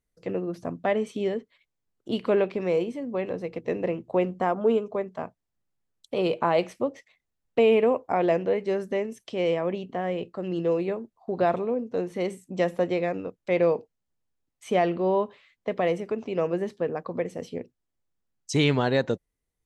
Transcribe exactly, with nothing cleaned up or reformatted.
que nos gustan parecidos, y con lo que me dices, bueno, sé que tendré en cuenta, muy en cuenta eh, a Xbox, pero hablando de Just Dance, quedé ahorita de, con mi novio jugarlo, entonces ya está llegando, pero si algo te parece, continuamos después la conversación. Sí, María,